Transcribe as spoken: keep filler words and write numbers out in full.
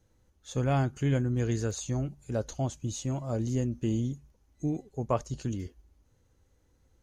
Cela inclut la numérisation et la transmission à l'I N P I ou aux particuliers.